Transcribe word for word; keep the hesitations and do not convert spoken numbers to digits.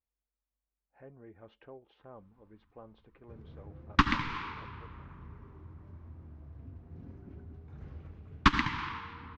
Henry has told Sam of his plans to kill himself at the end of the